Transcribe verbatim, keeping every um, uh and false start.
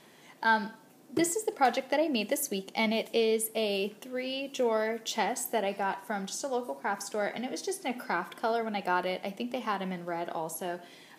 Um, this is the project that I made this week, and it is a three-drawer chest that I got from just a local craft store, and it was just in a craft color when I got it. I think they had them in red also.